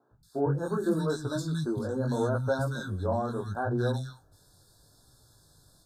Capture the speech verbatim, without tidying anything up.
For everyone listening to A M O F M in the yard or patio,